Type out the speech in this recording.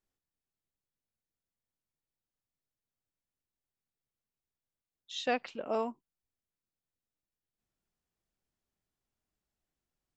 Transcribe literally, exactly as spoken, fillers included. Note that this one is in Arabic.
شكل اه.